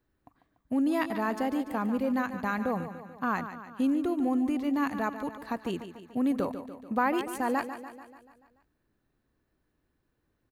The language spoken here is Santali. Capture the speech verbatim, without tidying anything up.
ᱩᱱᱤᱭᱟᱜ ᱨᱟᱡᱽᱟᱹᱨᱤ ᱠᱟᱹᱢᱤ ᱨᱮᱱᱟᱜ ᱰᱟᱸᱰᱚᱢ ᱟᱨ ᱦᱤᱱᱫᱩ ᱢᱚᱱᱫᱤᱨ ᱨᱮᱱᱟᱜ ᱨᱟᱹᱯᱩᱫ ᱠᱷᱟᱹᱛᱤᱨ ᱩᱱᱤ ᱫᱚ ᱵᱟᱹᱲᱤᱡ ᱥᱟᱞᱟᱜ